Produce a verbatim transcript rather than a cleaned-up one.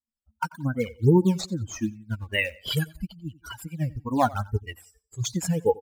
あくまで労働しての収入なので、飛躍的に稼げないところは難点です。そして最後、